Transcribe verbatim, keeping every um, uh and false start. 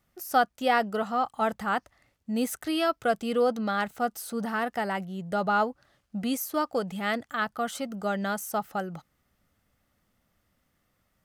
सत्याग्रह अर्थात् निष्क्रिय प्रतिरोधमार्फत सुधारका लागि दबाउ, विश्वको ध्यान आकर्षित गर्न सफल भयो।